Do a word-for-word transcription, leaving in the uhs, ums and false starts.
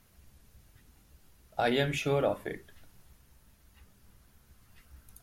I am sure of it.